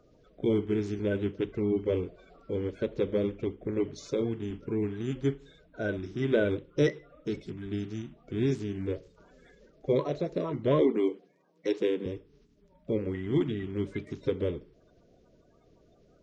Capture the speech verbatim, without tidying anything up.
ko Brésil ajo petobal omo fetta bal to club Saudi Pro League Al Hilal e équipe leydi Brésil ko attaquant bawɗo etene omo yuuɗi no fittirta bal